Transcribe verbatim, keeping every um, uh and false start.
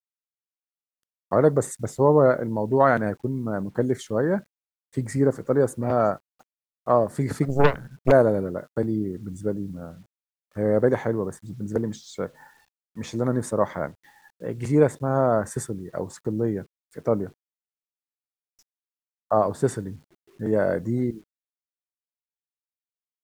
هقول لك، بس بس هو الموضوع يعني هيكون مكلف شويه. في جزيره في ايطاليا اسمها، اه في في جزيره، لا لا لا لا لا، بالي بالنسبه لي ما... هي بالي حلوه، بس بالنسبه لي مش مش اللي انا نفسي اروحها يعني. جزيره اسمها سيسيلي او صقليه في ايطاليا. اه او سيسيلي، هي دي.